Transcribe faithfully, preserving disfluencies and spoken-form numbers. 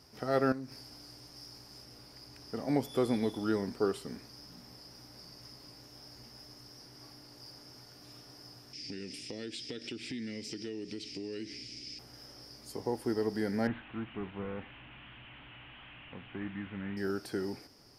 pattern. It almost doesn't look real in person. We have five Spectre females to go with this boy. So hopefully that'll be a nice group of, uh, of babies in a year or two.